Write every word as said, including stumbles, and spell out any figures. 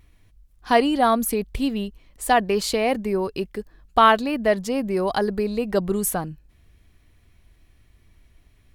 ਹਰੀ ਰਾਮ ਸੇਠੀ ਵੀ ਸਾਡੇ ਸ਼ਹਿਰ ਦਿਓ ਇਕ ਪਾਰਲੇ ਦਰਜੇ ਦਿਓ ਅਲਬੇਲੇ ਗੱਭਰੂ ਸਨ.